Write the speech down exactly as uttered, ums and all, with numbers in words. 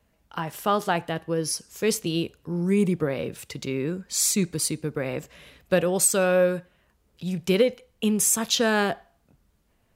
I felt like that was firstly really brave to do, super, super brave, but also you did it in such a